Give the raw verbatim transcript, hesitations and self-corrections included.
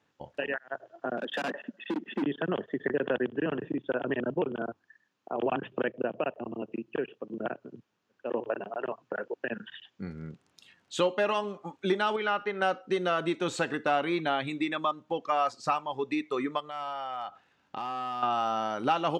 Kaya uh, siya, si, si, si, ano, si Secretary Briones is uh, amenable na uh, one strike dapat ang mga teachers pag nagkaroon ka ng ano, offense. Mm-hmm. So pero ang linawin natin natin uh, dito, Secretary, na hindi naman po kasama ho dito yung mga uh, lalahok